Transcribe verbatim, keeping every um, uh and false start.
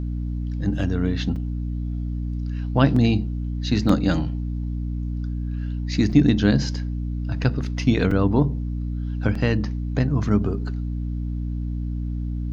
in adoration. Like me, she's not young. She is neatly dressed, a cup of tea at her elbow, her head bent over a book.